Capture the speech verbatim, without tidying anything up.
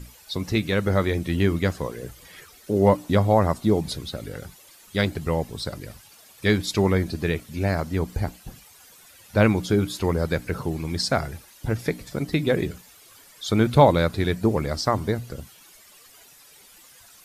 Som tiggare behöver jag inte ljuga för er. Och jag har haft jobb som säljare. Jag är inte bra på att sälja. Jag utstrålar ju inte direkt glädje och pepp. Däremot så utstrålar jag depression och misär. Perfekt för en tiggare ju. Så nu talar jag till ett dåliga samvete.